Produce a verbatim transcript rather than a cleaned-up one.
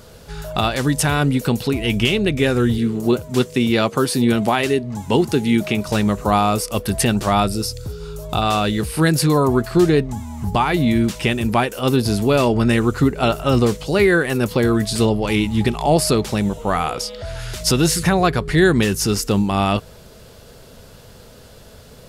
Uh, every time you complete a game together, you w with the uh, person you invited, both of you can claim a prize, up to ten prizes. Uh, your friends who are recruited by you can invite others as well. When they recruit another player and the player reaches level eight, you can also claim a prize. So this is kind of like a pyramid system. Uh,